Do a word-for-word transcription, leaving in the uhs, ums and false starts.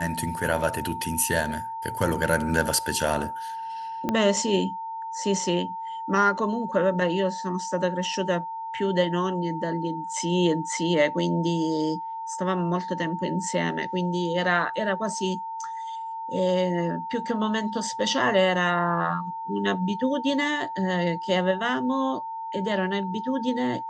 momento in cui eravate tutti insieme, che è quello che rendeva speciale. Beh, sì, sì, sì, ma comunque, vabbè, io sono stata cresciuta più dai nonni e dagli zii e zie, quindi stavamo molto tempo insieme, quindi era, era quasi, eh, più che un momento speciale, era un'abitudine, eh, che avevamo ed era un'abitudine